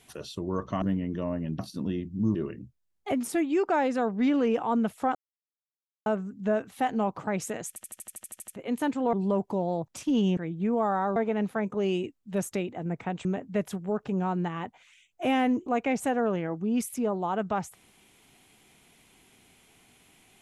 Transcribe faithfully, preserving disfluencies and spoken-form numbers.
So we're coming and going and constantly moving. And so you guys are really on the front of the fentanyl crisis. In Central or local team, you are our Oregon and frankly, the state and the country that's working on that. And like I said earlier, we see a lot of busts